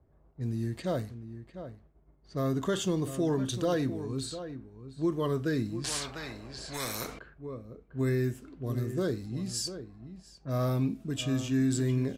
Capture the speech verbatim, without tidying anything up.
in the U K. In the U K. So the question on the so forum the today, the forum was, today was, would one of these, would one of these work, work with one with of these, one of these um, which um, is using